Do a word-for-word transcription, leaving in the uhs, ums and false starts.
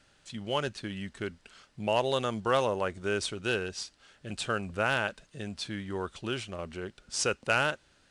If you wanted to, you could model an umbrella like this or this and turn that into your collision object, set that